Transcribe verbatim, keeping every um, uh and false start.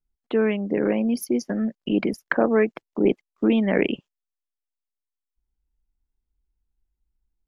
During the rainy season it is covered with greenery.